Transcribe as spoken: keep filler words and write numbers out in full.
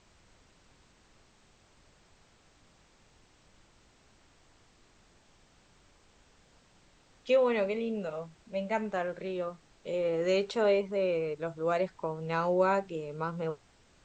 Qué bueno, qué lindo. Me encanta el río. Eh, de hecho, es de los lugares con agua que más me gusta.